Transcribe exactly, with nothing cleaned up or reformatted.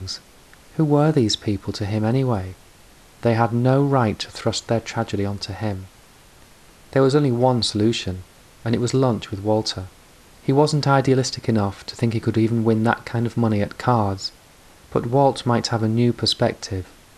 Who were these people to him anyway? They had no right to thrust their tragedy onto him. There was only one solution, and it was lunch with Walter. He wasn't idealistic enough to think he could even win that kind of money at cards, but Walt might have a new perspective